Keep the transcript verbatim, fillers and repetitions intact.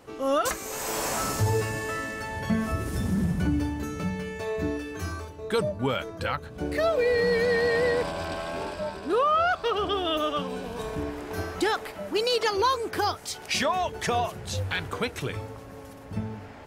Good work, Duck. Duck, we need a long cut. Shortcut. And quickly.